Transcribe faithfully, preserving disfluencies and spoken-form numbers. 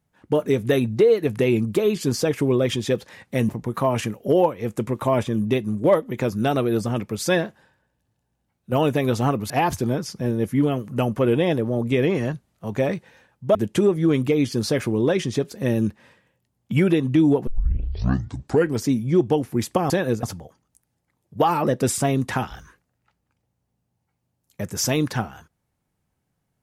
But if they did, if they engaged in sexual relationships and for precaution, or if the precaution didn't work because none of it is one hundred percent, the only thing that's one hundred percent abstinence. And if you don't, don't put it in, it won't get in. OK, but the two of you engaged in sexual relationships and you didn't do what was the pregnancy, you're both responsible while at the same time, at the same time,